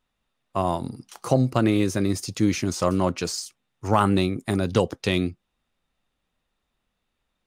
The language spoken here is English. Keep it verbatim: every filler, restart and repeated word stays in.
um, companies and institutions are not just running and adopting